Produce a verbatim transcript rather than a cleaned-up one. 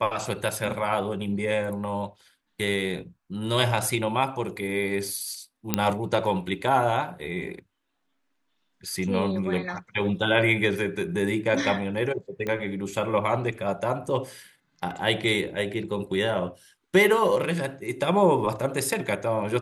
Paso está cerrado en invierno, que no es así nomás porque es una ruta complicada. Eh, si no Sí, le vas a bueno. preguntar a alguien que se te- dedica a camionero y que tenga que cruzar los Andes cada tanto, a- hay que, hay que ir con cuidado. Pero re- estamos bastante cerca, estamos, yo